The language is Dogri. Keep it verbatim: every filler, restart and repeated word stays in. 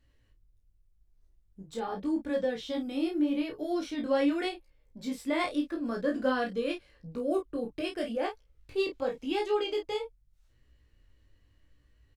जादू प्रदर्शन ने मेरे होश डुआई ओड़े जिसलै इक मददगार दे दो टोटे करियै फ्ही परतियै जोड़ी दित्ते।